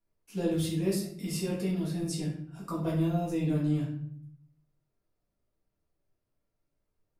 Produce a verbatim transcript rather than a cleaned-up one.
La lucidez y cierta inocencia, acompañada de ironía.